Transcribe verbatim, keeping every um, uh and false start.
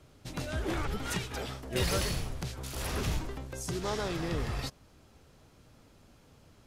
すまないね。